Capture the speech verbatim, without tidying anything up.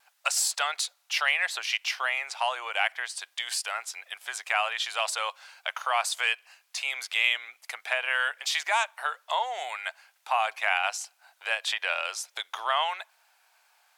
a stunt trainer, so she trains Hollywood actors to do stunts and, and physicality. She's also a CrossFit Teams Game competitor, and she's got her own podcast that she does, The Grown